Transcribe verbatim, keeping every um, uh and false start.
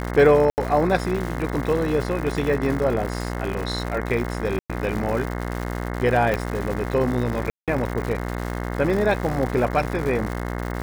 Pero aún así, yo con todo y eso, yo seguía yendo a las a los arcades del, del mall, que era este donde todo el mundo nos reuníamos, porque también era como que la parte de